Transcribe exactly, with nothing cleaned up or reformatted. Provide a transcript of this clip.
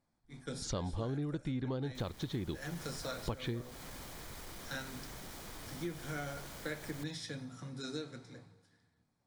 സംഭാവനയുടെ തീരുമാനം ചർച്ച ചെയ്തു. പക്ഷേ